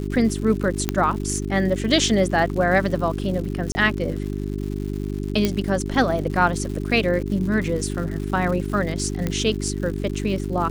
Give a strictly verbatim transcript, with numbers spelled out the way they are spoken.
Prince Rupert's drops, and the tradition is that wherever the volcano becomes active, it is because Pele, the goddess of the crater, emerges from her fiery furnace and shakes her vitreous locks